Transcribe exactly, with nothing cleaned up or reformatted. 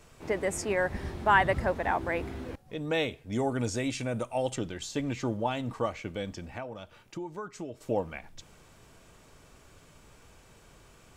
this year by the COVID outbreak. In May, the organization had to alter their signature Wine Crush event in Helena to a virtual format.